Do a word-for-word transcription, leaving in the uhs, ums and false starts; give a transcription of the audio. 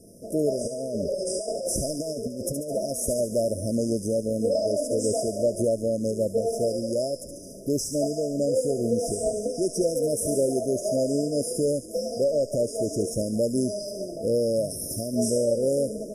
دور هم تمام میتونه اثر در همه جوانب داشته باشه و جوانب و بشریت دشمنی به اونم شروع میشه. یکی از مسیرهای دشمنی این است که به آتش بکشن، ولی همواره